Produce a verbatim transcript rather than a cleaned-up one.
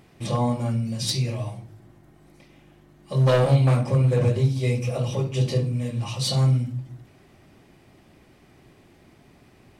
سلطانا نصيرا. اللهم كن لوليك الحجة بن الحسن